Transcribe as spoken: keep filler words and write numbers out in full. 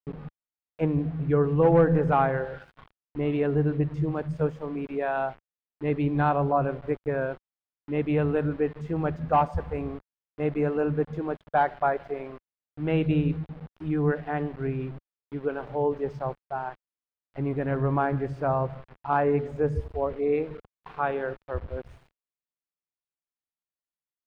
in your lower desires, maybe a little bit too much social media, maybe not a lot of dhikr, maybe a little bit too much gossiping, maybe a little bit too much backbiting, maybe you were angry, you're going to hold yourself back and you're going to remind yourself, I exist for a higher purpose.